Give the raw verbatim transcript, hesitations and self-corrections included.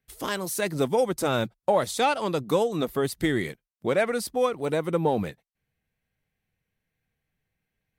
final seconds of overtime, or a shot on the goal in the first period. Whatever the sport, whatever the moment.